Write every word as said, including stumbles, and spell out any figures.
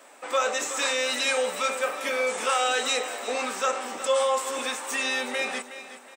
Pas d'essayer, on veut faire que grailler. On nous a tout le temps sous-estimé.